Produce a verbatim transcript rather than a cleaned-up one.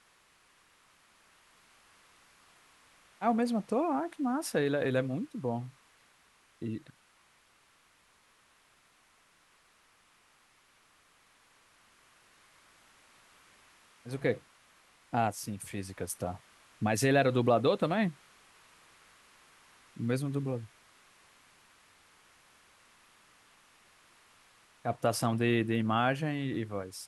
Ah, o mesmo ator? Ah, que massa. Ele, é- ele é muito bom. E, mas o quê? Ah, sim, Físicas, tá. Mas ele era dublador também? O mesmo dublador. Captação de, de imagem e, e voz.